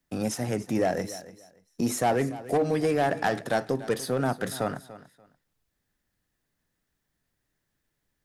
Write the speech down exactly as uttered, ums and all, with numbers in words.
en esas entidades y saben cómo llegar al trato persona a persona.